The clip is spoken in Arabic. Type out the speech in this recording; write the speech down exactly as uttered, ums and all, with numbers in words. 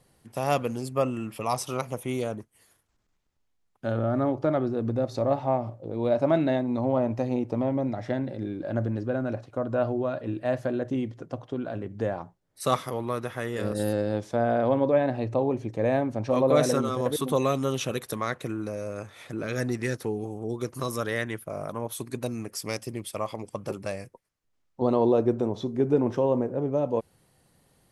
انتهى بالنسبة ل- في العصر اللي احنا فيه يعني. آه، انا مقتنع بز- بده بصراحه، واتمنى يعني ان هو ينتهي تماما، عشان ال... انا بالنسبه لي انا الاحتكار ده هو الافه التي بت- تقتل الابداع. صح والله، دي حقيقة يا اسطى. آه، فهو الموضوع يعني هيطول في الكلام، فان شاء هو الله لو كويس، لما انا مبسوط نتقابل. والله ان انا شاركت معاك ال- الاغاني ديت ووجهة نظر يعني، فانا مبسوط جدا انك سمعتني بصراحة، مقدر ده يعني. وانا والله جدا مبسوط جدا، وان شاء الله لما نتقابل بقى